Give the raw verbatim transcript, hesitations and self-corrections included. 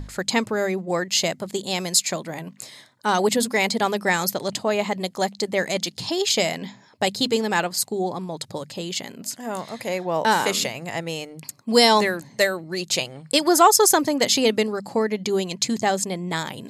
for temporary wardship of the Ammons children, uh, which was granted on the grounds that LaToya had neglected their education by keeping them out of school on multiple occasions. Oh, okay. Well, um, fishing, I mean, well, they're they're reaching. It was also something that she had been recorded doing in two thousand nine.